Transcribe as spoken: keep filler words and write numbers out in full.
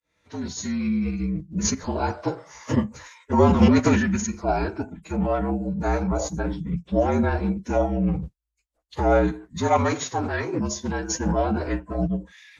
de bicicleta. Eu ando muito de bicicleta, porque eu moro, né, numa cidade pequena, então, é, geralmente também, nos finais de semana, é quando